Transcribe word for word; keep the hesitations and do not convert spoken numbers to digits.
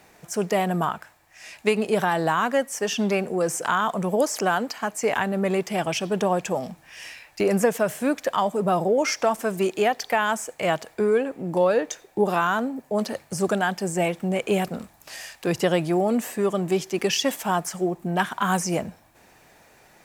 zu Dänemark. Wegen ihrer Lage zwischen den U S A und Russland hat sie eine militärische Bedeutung. Die Insel verfügt auch über Rohstoffe wie Erdgas, Erdöl, Gold, Uran und sogenannte seltene Erden. Durch die Region führen wichtige Schifffahrtsrouten nach Asien.